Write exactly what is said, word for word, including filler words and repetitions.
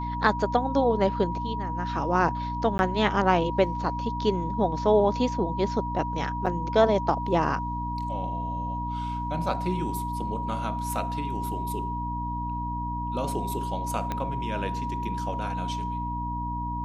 อาจจะต้องดูในพื้นที่นั้นน่ะค่ะว่า ตรงนั้นเนี่ยอะไรเป็นสัตว์ที่กินห่วงโซ่ที่สูงที่สุดแบบเนี้ย มันก็เลยตอบยาก อ๋อ งั้นสัตว์ที่อยู่ สสมมุตินะครับ สัตว์ที่อยู่สูงสุด แล้วสูงสุดของสัตว์นั้นก็ไม่มีอะไรที่จะกินเขาได้แล้วใช่ไหม?